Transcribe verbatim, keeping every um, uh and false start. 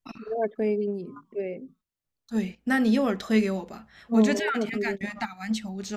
一会儿推给你。对，对，那你一会儿推给我吧。我就这两天感觉打完球之